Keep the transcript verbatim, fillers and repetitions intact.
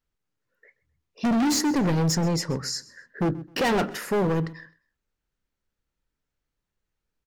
He loosened the reins on his horse, who galloped forward.